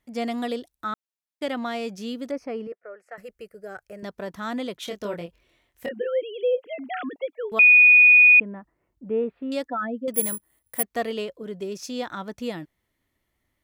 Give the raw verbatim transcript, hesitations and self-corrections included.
ജനങ്ങളിൽ ആരോഗ്യകരമായ ജീവിതശൈലി പ്രോത്സാഹിപ്പിക്കുക എന്ന പ്രധാന ലക്ഷ്യത്തോടെ ഫെബ്രുവരിയിലെ രണ്ടാമത്തെ ചൊവ്വാഴ്ച ആചരിക്കുന്ന ദേശീയ കായിക ദിനം ഖത്തറിലെ ഒരു ദേശീയ അവധിയാണ്.